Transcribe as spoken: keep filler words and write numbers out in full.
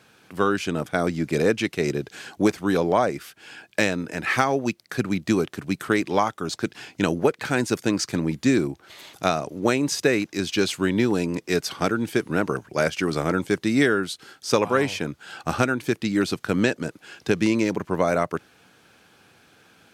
version of how you get educated with real life, and and how we could we do it? Could we create lockers? Could you know what kinds of things can we do? Uh, Wayne State is just renewing its one hundred fifty. Remember, last year was one hundred fifty years celebration. Wow. one hundred fifty years of commitment to being able to provide opportunity.